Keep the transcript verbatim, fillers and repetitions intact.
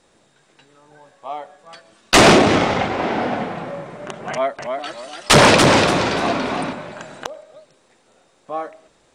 Fire. Fire. Fire. Fire. Fire.